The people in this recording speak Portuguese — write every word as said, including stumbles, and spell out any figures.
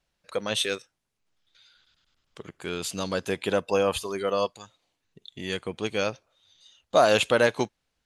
época mais cedo, porque senão vai ter que ir a playoffs da Liga Europa e é complicado. Pá, eu espero é que o